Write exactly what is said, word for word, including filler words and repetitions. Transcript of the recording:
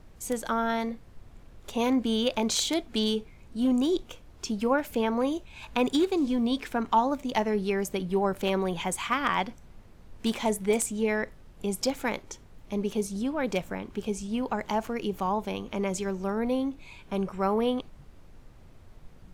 is on can be and should be unique to your family, and even unique from all of the other years that your family has had, because this year is different, and because you are different, because you are ever evolving. And as you're learning and growing,